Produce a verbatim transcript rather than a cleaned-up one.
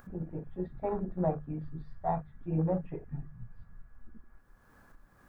Pictures tended to make use of stacked geometric patterns.